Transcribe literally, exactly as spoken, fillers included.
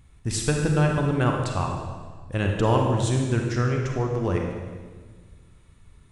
They spent the night on the mountaintop, and at dawn resumed their journey toward the lake.